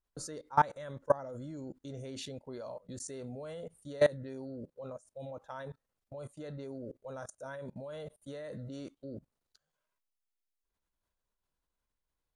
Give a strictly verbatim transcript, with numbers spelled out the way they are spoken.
say I am proud of you in Haitian Creole. You say moi fier de vous. One, one more time. Moi fier de vous. One last time. Moi fier de vous.